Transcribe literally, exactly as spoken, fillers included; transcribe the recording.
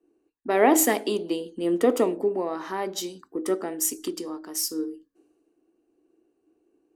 Barasa Idi ni mtoto mkubwa wa Haji kutoka msikiti wa Kasuri.